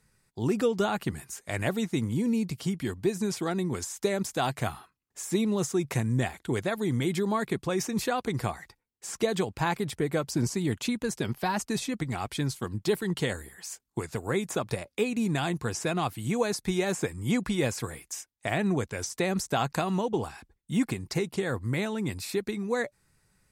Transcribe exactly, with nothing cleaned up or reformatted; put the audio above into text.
Legal documents and everything you need to keep your business running with Stamps dot com. Seamlessly connect with every major marketplace and shopping cart. Schedule package pickups and see your cheapest and fastest shipping options from different carriers. With rates up to eighty-nine percent off U S P S and U P S rates. And with the Stamps dot com mobile app, you can take care of mailing and shipping where